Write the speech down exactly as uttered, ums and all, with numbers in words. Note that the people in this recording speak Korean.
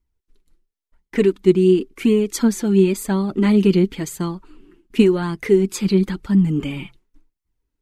그룹들이 귀의 처소 위에서 날개를 펴서 귀와 그 채를 덮었는데